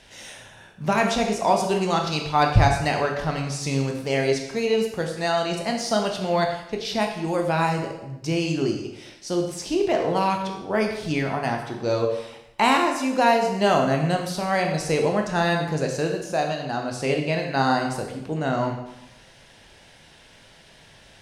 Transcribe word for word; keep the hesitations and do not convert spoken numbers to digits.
Vibe Check is also going to be launching a podcast network coming soon with various creatives, personalities, and so much more to check your vibe daily. So let's keep it locked right here on Afterglow. As you guys know, and I'm, I'm sorry, I'm going to say it one more time because I said it at seven and I'm going to say it again at nine so that people know.